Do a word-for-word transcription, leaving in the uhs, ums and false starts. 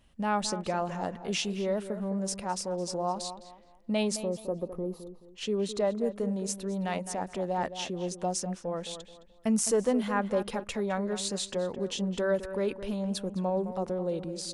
Now, said Galahad, is she here for whom this castle was lost? Nay, sir, said the priest, she was dead within these three nights after that she was thus enforced. And sithen have they kept her younger sister, which endureth great pains with mo other ladies.